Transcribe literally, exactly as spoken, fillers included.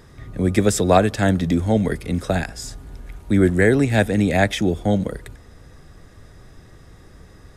and would give us a lot of time to do homework in class. We would rarely have any actual homework.